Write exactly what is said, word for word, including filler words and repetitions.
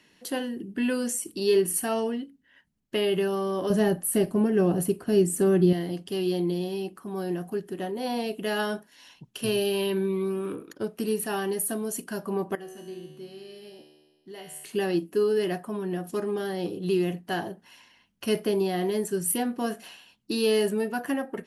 Mucho el blues y el soul, pero, o sea, sé como lo básico de historia, de que viene como de una cultura negra, Ok. que mm, utilizaban esta música como para salir de la esclavitud, era como una forma de libertad que tenían en sus tiempos. Y es muy bacano